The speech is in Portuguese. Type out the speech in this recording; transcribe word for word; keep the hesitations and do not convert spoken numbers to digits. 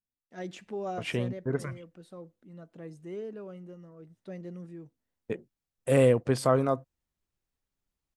Aí, tipo, a Achei série é, é interessante. o pessoal indo atrás dele ou ainda não? Tu ainda não viu? É, o pessoal indo.